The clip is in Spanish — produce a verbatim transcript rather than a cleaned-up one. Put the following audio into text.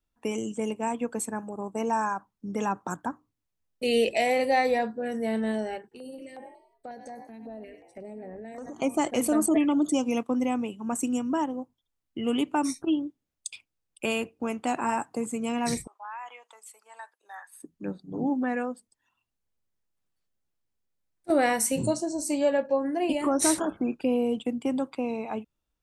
del, del gallo que se enamoró de la, de la pata. Sí, el gallo aprendió a nadar y la pata tambaleó. Chalala, Esa, eso no sería una música que yo le pondría a mi hijo. Más sin embargo, Luli Pampín eh, cuenta, ah, te enseñan el abecedario, te enseña la- las, los números Tú ves, así cosas así yo le y pondría. cosas así que yo entiendo que ayudan.